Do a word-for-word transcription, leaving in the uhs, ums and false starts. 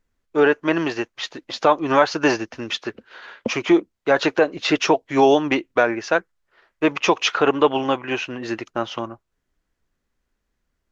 Öğretmenim izletmişti. İstanbul Üniversitede izletilmişti. Çünkü gerçekten içi çok yoğun bir belgesel ve birçok çıkarımda bulunabiliyorsun izledikten sonra.